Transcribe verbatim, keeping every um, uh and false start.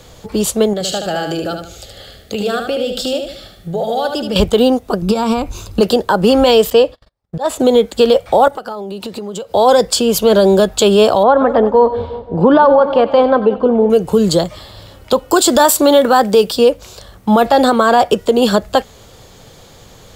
Piece में नशा करा देगा। तो यहाँ पे देखिए बहुत ही बेहतरीन पक गया है, लेकिन अभी मैं इसे दस मिनट के लिए और पकाऊंगी क्योंकि मुझे और अच्छी इसमें रंगत चाहिए और मटन को घुला हुआ कहते हैं ना, बिल्कुल मुंह में घुल जाए। तो कुछ दस मिनट बाद देखिए मटन हमारा इतनी हद तक